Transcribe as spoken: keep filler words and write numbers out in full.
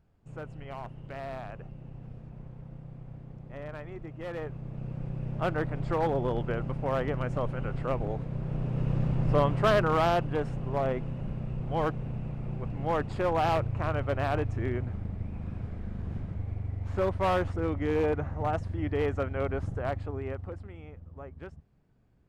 Sets me off bad. And I need to get it under control a little bit before I get myself into trouble. So I'm trying to ride just like more with more chill out kind of an attitude. So far so good. Last few days I've noticed actually it puts me like just